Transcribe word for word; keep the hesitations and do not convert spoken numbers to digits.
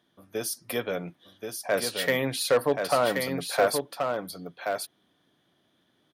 this given this has given, changed several times in the past times in the past